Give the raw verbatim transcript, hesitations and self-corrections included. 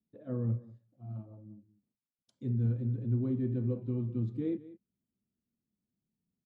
the era um, in the in, in the way they develop those those games.